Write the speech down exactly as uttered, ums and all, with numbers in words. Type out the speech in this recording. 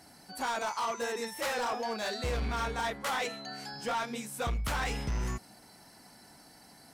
I'm tired of all of this hell, I wanna live my life right. Drive me some tight.